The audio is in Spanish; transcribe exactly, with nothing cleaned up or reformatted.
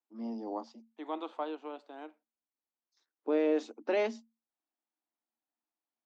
medio o así. ¿Y cuántos fallos sueles tener? Pues tres.